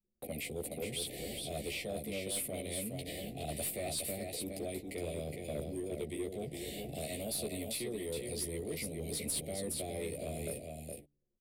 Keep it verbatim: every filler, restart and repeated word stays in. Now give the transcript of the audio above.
sequential, of course. Uh, the sharp nose front end, uh, the fastback coupe-like uh, uh, rear of the vehicle, uh, and also the interior, as the original was inspired by uh,